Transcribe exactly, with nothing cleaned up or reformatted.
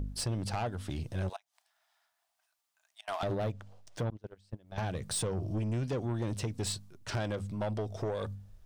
cinematography, and I like, you know, I like films that are cinematic. So we knew that we were going to take this kind of mumblecore